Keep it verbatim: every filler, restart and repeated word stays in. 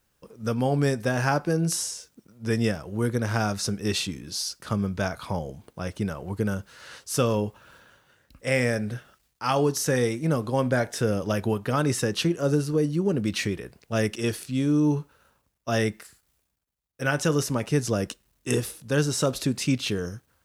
The moment that happens, then yeah, we're going to have some issues coming back home. Like, you know, we're going to, so, and I would say, you know, going back to like what Gandhi said, treat others the way you want to be treated. Like if you like, and I tell this to my kids, like if there's a substitute teacher